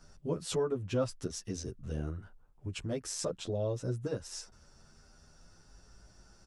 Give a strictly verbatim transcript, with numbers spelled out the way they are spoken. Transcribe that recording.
What sort of justice is it, then, which makes such laws as this?